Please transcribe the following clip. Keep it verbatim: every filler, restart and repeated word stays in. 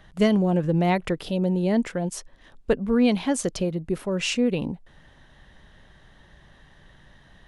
Then one of the Magter came in the entrance, but Brian hesitated before shooting.